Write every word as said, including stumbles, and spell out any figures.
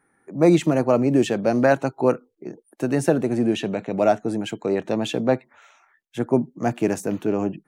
megismerek valami idősebb embert, akkor tehát én szeretnék az idősebbekkel barátkozni, mert sokkal értelmesebbek, és akkor megkérdeztem tőle, hogy